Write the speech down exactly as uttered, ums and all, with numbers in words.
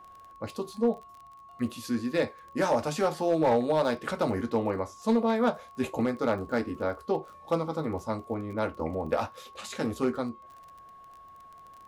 まあ、一つの道筋で、いや、私はそうは思わないって方もいると思います。その場合は、ぜひコメント欄に書いていただくと、他の方にも参考になると思うんで、あ、確かにそういう感